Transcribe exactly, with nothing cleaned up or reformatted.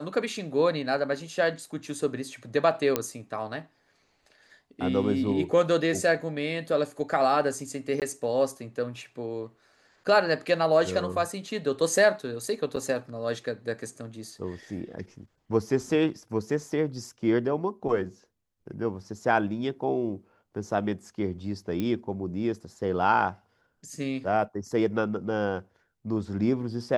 nunca me xingou nem nada, mas a gente já discutiu sobre isso, tipo, debateu assim e tal, né? E, ah, não, mas o... e quando eu dei esse argumento, ela ficou calada, assim, sem ter resposta. Então, tipo... Claro, né? Porque na lógica não, não faz sentido. Eu tô certo, eu sei que eu tô certo na lógica da questão disso. Então, assim, você ser, você ser de esquerda é uma coisa, entendeu? Você se alinha com o pensamento esquerdista aí, comunista, sei lá. Sim. Tá? Isso aí na, na, nos livros, isso é